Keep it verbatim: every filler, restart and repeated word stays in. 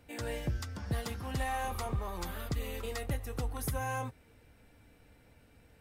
Nalikulava mo, inatete kukusamba.